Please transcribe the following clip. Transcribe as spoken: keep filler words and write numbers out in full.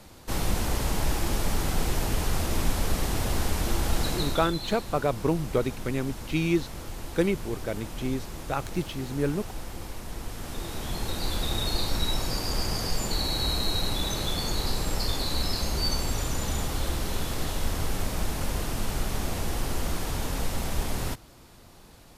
امکان چھا پگاہ برونٛہہ دۄدٕکؠ بَنیمٕتۍ چیٖز, کٔمی پوٗرٕ کرنٕکۍ چیٖز, طاقتی چیٖز میلنُک؟